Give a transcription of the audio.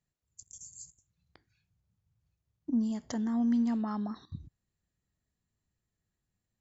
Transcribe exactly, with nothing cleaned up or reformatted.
нет она у меня мама